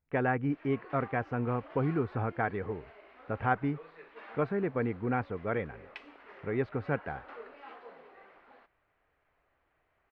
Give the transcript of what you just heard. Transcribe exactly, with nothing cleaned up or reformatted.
का लागि एक अर्कासँग पहिलो सहकार्य हो, तथापि कसैले पनि गुनासो गरेनन् र यसको सट्टा